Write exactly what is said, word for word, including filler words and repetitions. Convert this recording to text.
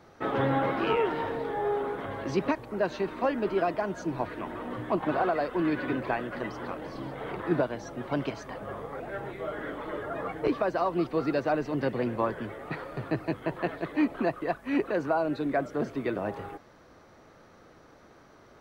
Sie packten das Schiff voll mit ihrer ganzen Hoffnung und mit allerlei unnötigen kleinen Krimskrams, den Überresten von gestern. Ich weiß auch nicht, wo sie das alles unterbringen wollten. Naja, das waren schon ganz lustige Leute.